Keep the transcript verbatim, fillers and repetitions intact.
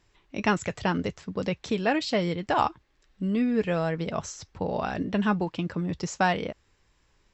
är ganska trendigt för både killar och tjejer idag. Nu rör vi oss på, den här boken kom ut i Sverige